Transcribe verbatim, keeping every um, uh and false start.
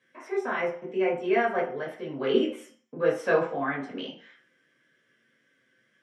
Exercise, the idea of like lifting weights was so foreign to me.